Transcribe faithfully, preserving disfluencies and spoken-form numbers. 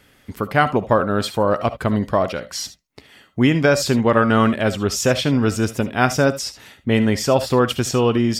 for capital partners for our upcoming projects. We invest in what are known as recession-resistant assets, mainly self-storage facilities,